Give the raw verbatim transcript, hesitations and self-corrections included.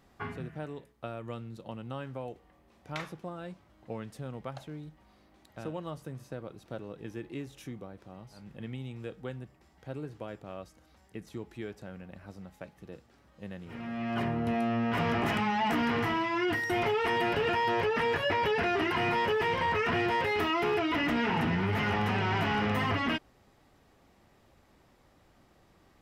So the pedal uh, runs on a nine volt power supply or internal battery. Uh, so one last thing to say about this pedal is it is true bypass, um, and meaning that when the pedal is bypassed, it's your pure tone and it hasn't affected it in any way.